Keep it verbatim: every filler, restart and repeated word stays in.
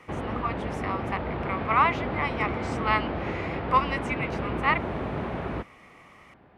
Знаходжуся у церкві Преображення як член, повноцінний член церкви.